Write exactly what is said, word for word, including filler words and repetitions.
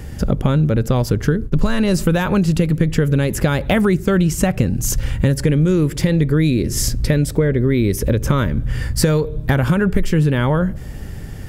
a pun, but it's also true. The plan is for that one to take a picture of the night sky every thirty seconds, and it's going to move ten degrees, ten square degrees at a time. So at one hundred pictures an hour,